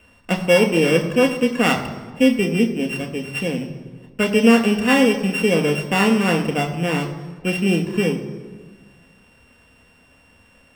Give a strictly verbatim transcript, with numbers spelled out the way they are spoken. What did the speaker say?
Asclepius pushed the cup, hid the weakness of his chin, but did not entirely conceal those fine lines about the mouth which need proof.